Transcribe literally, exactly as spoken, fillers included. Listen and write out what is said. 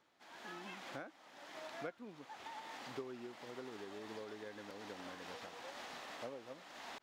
हैं बैठूँ दो ही पागल हो जाएगा, एक बावड़े जाने में जाऊँगा मेरे साथ।